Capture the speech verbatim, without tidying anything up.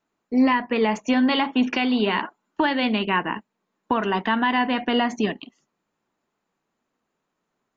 La apelación de la Fiscalía fue denegada por la Cámara de Apelaciones.